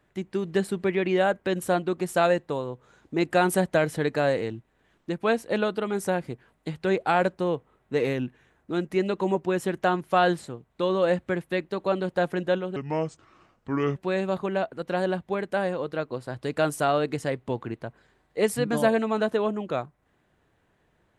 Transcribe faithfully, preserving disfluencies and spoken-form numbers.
actitud de superioridad pensando que sabe todo. Me cansa estar cerca de él. Después el otro mensaje. Estoy harto de él. No entiendo cómo puede ser tan falso. Todo es perfecto cuando está frente a los demás, pero después bajo la, atrás de las puertas es otra cosa. Estoy cansado de que sea hipócrita. Ese No, mensaje no mandaste vos nunca.